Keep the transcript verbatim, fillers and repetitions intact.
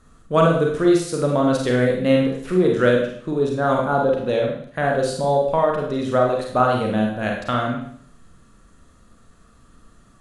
One of the priests of the monastery, named Thruidred, who is now abbot there, had a small part of these relics by him at that time.